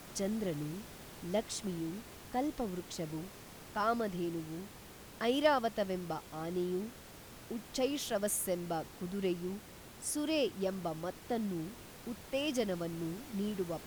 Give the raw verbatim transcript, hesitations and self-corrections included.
ಚಂದ್ರನು, ಲಕ್ಷ್ಮಿಯು, ಕಲ್ಪವೃಕ್ಷವು, ಕಾಮಧೇನುವು, ಐರಾವತವೆಂಬ ಆನೆಯೂ, ಉಚ್ಛೈಶ್ರವಸ್ಸೆಂಬ ಕುದುರೆಯೂ, ಸುರೆ ಎಂಬ ಮತ್ತನ್ನೂ ಉತ್ತೇಜನವನ್ನು ನೀಡುವ